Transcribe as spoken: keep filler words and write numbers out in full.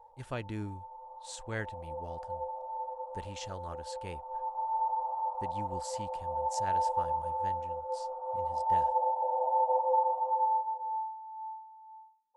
If I do, swear to me, Walton, that he shall not escape, that you will seek him and satisfy my vengeance in his death.